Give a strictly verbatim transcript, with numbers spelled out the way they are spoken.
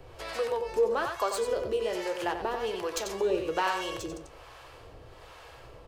mười một Pro Max có dung lượng pin lần lượt là ba nghìn một trăm mười và ba nghìn chín trăm